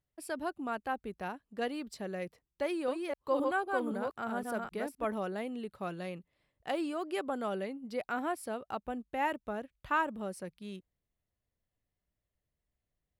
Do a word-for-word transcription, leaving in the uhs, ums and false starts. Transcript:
सभक माता पिता गरीब छलथि तैयो कहुना कहुना अहाँसबकेँ पढ़ौलनि लिखौलनि, एहि योग्य बनौलनि जे अहाँसब अपन पयर पर ठाढ़ भऽ सकी।